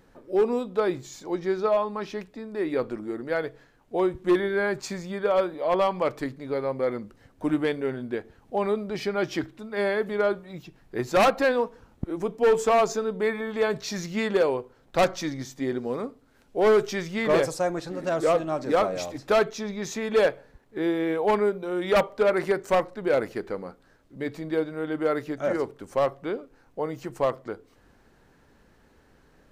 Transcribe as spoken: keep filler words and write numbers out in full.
Onu da o ceza alma şeklini de yadırgıyorum. Yani o belirlenen çizgili alan var teknik adamların kulübenin önünde. Onun dışına çıktın. E biraz e zaten o futbol sahasını belirleyen çizgiyle o taç çizgisi diyelim onu. O çizgiyle Galatasaray maçında da Ersun Yanal ceza aldı. İşte, taç çizgisiyle e, onun yaptığı hareket farklı bir hareket ama. Metin Diyad'ın öyle bir hareketi evet. yoktu. Farklı. onunki farklı.